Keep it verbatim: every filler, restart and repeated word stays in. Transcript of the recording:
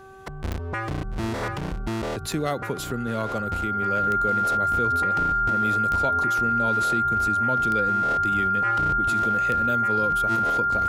The two outputs from the Orgon accumulator are going into my filter, and I'm using a clock that's running all the sequences modulating the unit, which is going to hit an envelope so I can pluck that